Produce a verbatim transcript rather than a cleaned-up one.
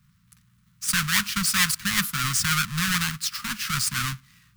So watch yourselves carefully so that no one acts treacherously